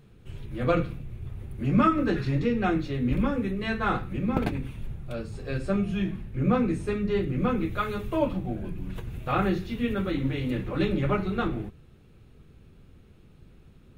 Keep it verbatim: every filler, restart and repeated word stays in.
예발 미망의 전쟁낭치 미망의 내다 미망의 삼수 미망의 샘제 미망의 강력 또 두고 다는 시리 넘버 임베이냐 돌랭 예발도 나고